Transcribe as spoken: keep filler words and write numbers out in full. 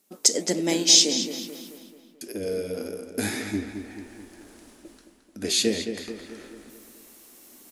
dimension. Uh, the Sheikh